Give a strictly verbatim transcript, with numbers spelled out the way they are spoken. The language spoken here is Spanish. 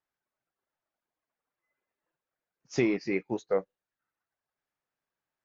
Sí, sí, justo.